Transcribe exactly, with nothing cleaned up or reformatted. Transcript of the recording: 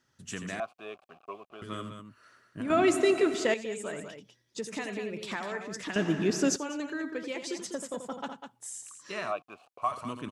gymnastics, ventriloquism. You always think of Shaggy as like, like just kind of being the coward who's kind of the useless one in the group, but he actually does a lot. Yeah, like this pot smoking